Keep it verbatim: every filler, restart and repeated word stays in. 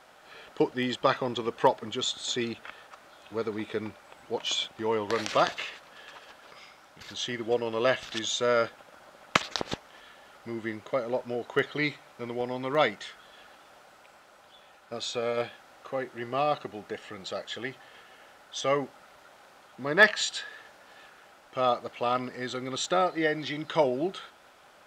put these back onto the prop and just see whether we can watch the oil run back. You can see the one on the left is uh, moving quite a lot more quickly than the one on the right. That's a quite remarkable difference actually. So my next part of the plan is I'm going to start the engine cold